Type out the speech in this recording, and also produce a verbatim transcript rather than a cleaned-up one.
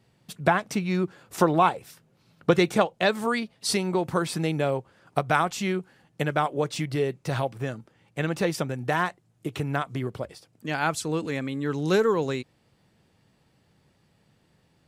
back to you for life. But they tell every single person they know about you and about what you did to help them. And I'm going to tell you something, that it cannot be replaced. Yeah, absolutely. I mean, you're literally